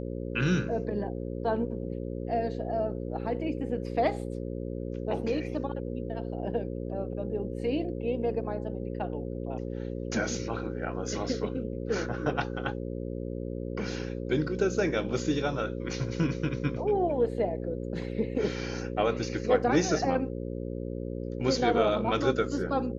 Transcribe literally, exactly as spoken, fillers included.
Mm. Äh, dann äh, äh, halte ich das jetzt fest. Das okay. nächste Mal, äh, wenn wir uns sehen, gehen wir gemeinsam in die Karaoke-Bar. Das machen wir, aber sowas von. Bin guter Sänger, musste ich ranhalten. Oh, sehr gut. Aber hat mich gefreut. Ja, dann, Nächstes Mal ähm, musst du mir über Madrid erzählen.